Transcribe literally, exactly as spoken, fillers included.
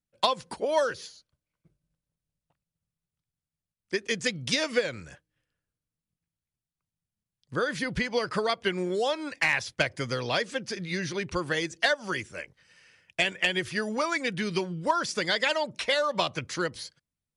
Of course. It, it's a given. Very few people are corrupt in one aspect of their life. It, it usually pervades everything. And and if you're willing to do the worst thing, like I don't care about the trips